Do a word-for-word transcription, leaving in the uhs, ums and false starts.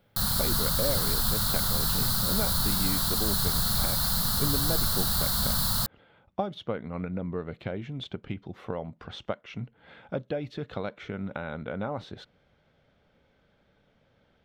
favourite areas of technology, and that's the use of all things tech in the medical sector. I've spoken on a number of occasions to people from prospection, a data collection and analysis